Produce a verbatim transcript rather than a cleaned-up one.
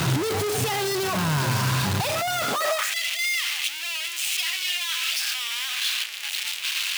Mais t'es sérieux là? Et non,